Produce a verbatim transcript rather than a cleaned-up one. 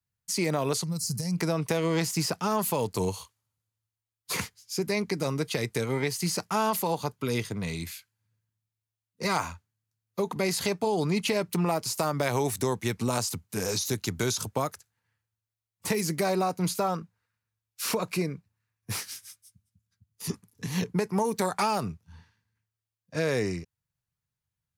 en alles, omdat ze denken dan terroristische aanval, toch? Ze denken dan dat jij terroristische aanval gaat plegen, neef. Ja, ook bij Schiphol. Niet je hebt hem laten staan bij Hoofddorp, je hebt het laatste uh, stukje bus gepakt. Deze guy laat hem staan. Fucking... met motor aan. Hey.